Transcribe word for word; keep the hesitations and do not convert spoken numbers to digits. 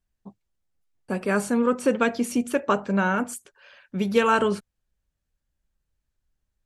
Tak já jsem v roce dva tisíce patnáct viděla rozhovor